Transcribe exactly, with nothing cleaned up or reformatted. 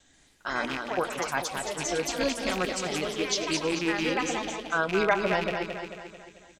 Um, port attachments, and so it's really camera ten, which cable you use. Um, we recommend